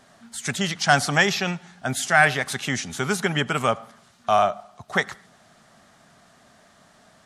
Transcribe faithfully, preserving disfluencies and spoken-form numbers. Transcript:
strategic transformation, and strategy execution. So this is going to be a bit of a, uh, a quick